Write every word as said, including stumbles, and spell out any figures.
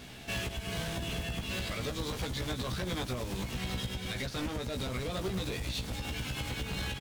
Per tots els afeccionats al heavy metal, aquesta novetat arribada avui mateix.